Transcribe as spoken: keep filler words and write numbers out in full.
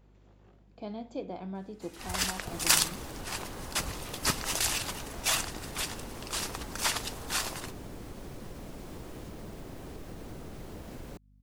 Can I take the M R T to Plymouth Avenue?